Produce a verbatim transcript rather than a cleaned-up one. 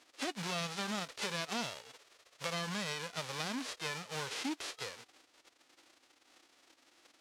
Kid gloves are not kid at all, but are made of lambskin or sheepskin.